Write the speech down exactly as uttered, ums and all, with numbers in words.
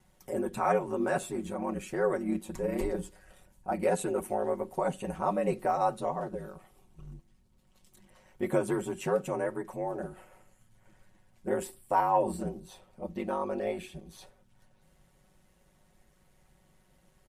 And the title of the message I want to share with you today is, I guess, in the form of a question. How many gods are there? Because there's a church on every corner. There's thousands of denominations.